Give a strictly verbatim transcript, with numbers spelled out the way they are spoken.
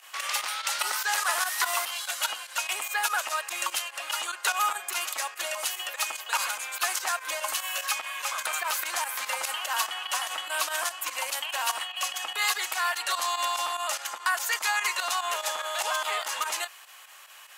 Inside my heart, inside my body, you don't take your place. Special place, cause I feel like see the enter. Now my heart see the enter. Baby, carry go, I say carry go. My